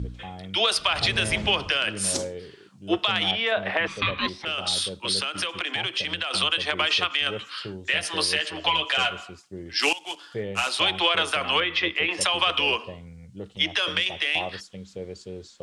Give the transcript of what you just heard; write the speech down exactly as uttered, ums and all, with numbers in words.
Duas partidas importantes. O Bahia recebe o Santos. O Santos é o primeiro time da zona de rebaixamento, décimo sétimo colocado. Jogo às oito horas da noite em Salvador. E também tem